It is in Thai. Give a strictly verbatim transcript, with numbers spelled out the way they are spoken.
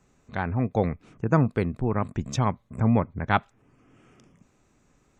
การฮ่องกงจะต้องเป็นผู้รับผิดชอบทั้งหมดนะครับ